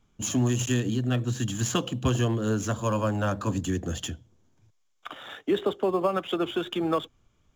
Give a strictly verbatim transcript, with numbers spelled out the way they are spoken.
utrzymuje się jednak dosyć wysoki poziom zachorowań na kowid dziewiętnaście? Jest to spowodowane przede wszystkim no,